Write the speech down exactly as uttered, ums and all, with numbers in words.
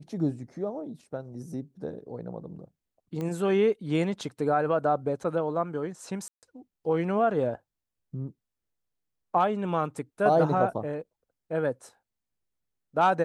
İki gözüküyor ama hiç ben izleyip de oynamadım da. Inzoi yeni çıktı galiba, daha beta'da olan bir oyun. Sims oyunu var ya. Hı. Aynı mantıkta Aynı daha kafa. E, evet. Daha